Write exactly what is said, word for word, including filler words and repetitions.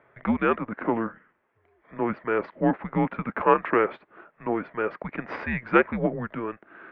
go down to the color noise mask, or if we go to the contrast noise mask, we can see exactly what we're doing.